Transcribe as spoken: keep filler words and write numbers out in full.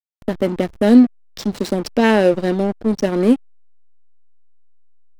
certaines personnes qui ne se sentent pas euh, vraiment concernées.